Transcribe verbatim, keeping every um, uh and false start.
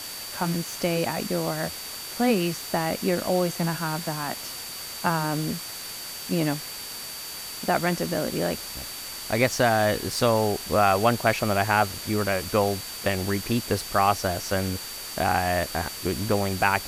come and stay at your place, that you're always going to have that, um, you know, that rentability. Like, I guess, uh, so uh, one question that I have, if you were to go and repeat this process and uh, going back